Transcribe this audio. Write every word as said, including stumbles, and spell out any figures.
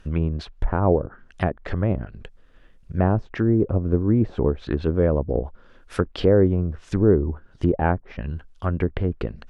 means power at command, mastery of the resources available for carrying through the action undertaken.